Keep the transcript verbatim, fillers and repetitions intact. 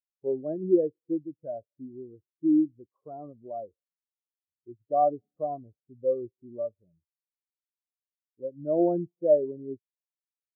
For when he has stood the test, he will receive the crown of life, which God has promised to those who love him. Let no one say when he is